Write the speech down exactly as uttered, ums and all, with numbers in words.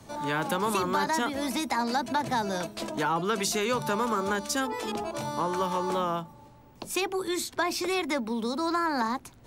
Ya tamam Sen anlatacağım. Bana bir özet anlat bakalım. Ya abla bir şey yok, tamam anlatacağım. Allah Allah. Sen bu üst başı nerede buldun, onu anlat.